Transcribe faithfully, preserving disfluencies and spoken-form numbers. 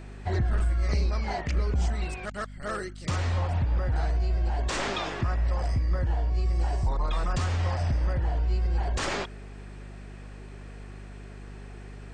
Perfect aim, I'm gonna blow trees. Hurricane. My thoughts of murder and leaving nigga dead. My thoughts of murder and leaving nigga on. My thoughts of murder and leaving nigga dead.